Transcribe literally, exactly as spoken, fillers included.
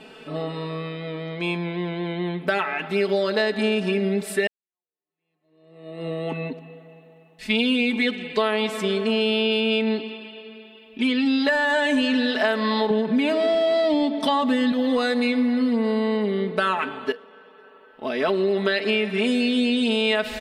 من بعد غلبهم سيغلبون في بضع سنين لله الأمر من قبل ومن بعد ويومئذ يفرح